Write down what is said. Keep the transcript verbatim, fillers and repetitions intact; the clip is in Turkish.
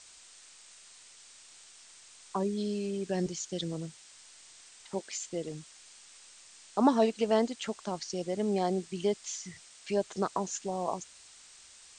Ay ben de isterim onu. Çok isterim. Ama Haluk Levent'i çok tavsiye ederim. Yani bilet fiyatına asla asla.